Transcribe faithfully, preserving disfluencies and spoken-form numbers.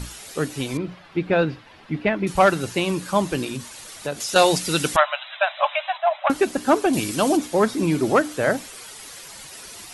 or teams because you can't be part of the same company that sells to the Department of Defense. Okay, then don't work at the company. No one's forcing you to work there.